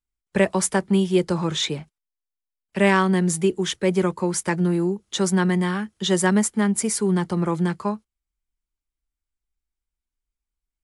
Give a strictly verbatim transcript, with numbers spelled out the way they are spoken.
Pre ostatných je to horšie. Reálne mzdy už päť rokov stagnujú, čo znamená, že zamestnanci sú na tom rovnako,